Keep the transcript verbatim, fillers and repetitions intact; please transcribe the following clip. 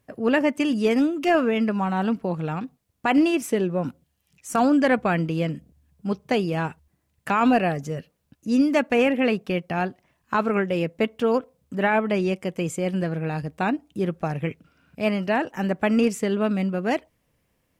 உலகத்தில் எங்க வேண்டுமானாலும் போகலாம். பன்னீர்செல்வம், சவுந்தரபாண்டியன், முத்தையா, காமராஜர் இந்த பெயர்களை கேட்டால் அவர்களுடைய பெற்றோர் திராவிட இயக்கத்தை சேர்ந்தவர்களாகத்தான் இருப்பார்கள். ஏனென்றால் அந்த பன்னீர்செல்வம் என்பவர்